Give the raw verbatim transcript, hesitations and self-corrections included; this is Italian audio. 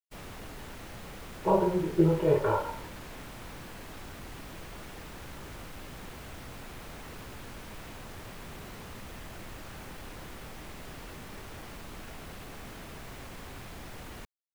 Poi in biblioteca.